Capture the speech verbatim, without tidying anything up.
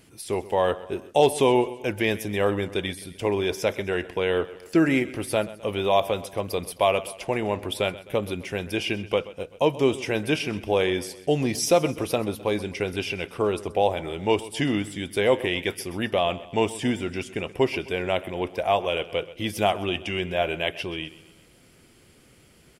so far. Also advancing the argument that he's totally a secondary player. thirty-eight percent of his offense comes on spot-ups, twenty-one percent comes in transition, but of those transition plays, only seven percent of his plays in transition occur as the ball handler. Most twos, you'd say, okay, he gets the rebound. Most twos are just going to push it. They're not going to look to outlet it, but he's not really doing that and actually